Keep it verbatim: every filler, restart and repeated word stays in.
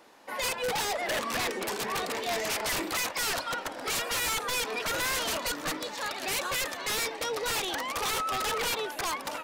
Let's suspend the wedding. Clap for the wedding song.